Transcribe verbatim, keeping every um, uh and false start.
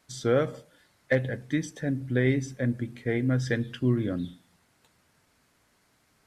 Served at a distant place and became a centurion.